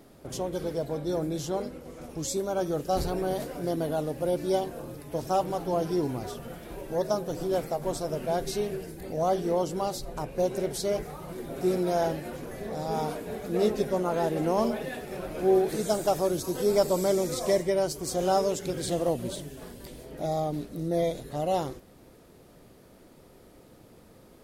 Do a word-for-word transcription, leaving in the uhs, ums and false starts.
Εξών και των Διαποντίων Νήσων, που σήμερα γιορτάσαμε με μεγαλοπρέπεια το θαύμα του Αγίου μας, όταν το χίλια επτακόσια δεκαέξι ο Άγιος μας απέτρεψε την α, α, νίκη των Αγαρινών, που ήταν καθοριστική για το μέλλον της Κέρκυρας, της Ελλάδος και της Ευρώπης. Α, με χαρά